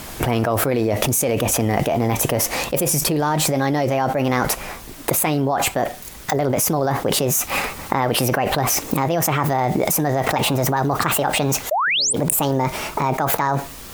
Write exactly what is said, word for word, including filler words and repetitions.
playing golf, really uh, consider getting uh, getting an Etiquette. If this is too large, then I know they are bringing out the same watch but a little bit smaller, which is uh, which is a great plus. Uh, they also have uh, some other collections as well, more classy options with the same uh, uh, golf style